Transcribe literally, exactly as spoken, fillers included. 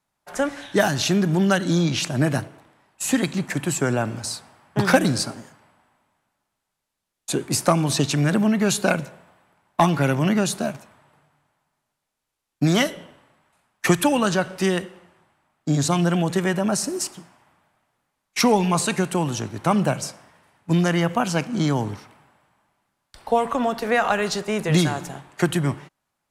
Yani şimdi bunlar iyi işler. Neden? Sürekli kötü söylenmez. Bıkar insan yani. İstanbul seçimleri bunu gösterdi. Ankara bunu gösterdi. Niye? Kötü olacak diye insanları motive edemezsiniz ki. Şu olmazsa kötü olacak diye. Tam tersi. Bunları yaparsak iyi olur. Korku motive aracı değildir değil zaten. Kötü bir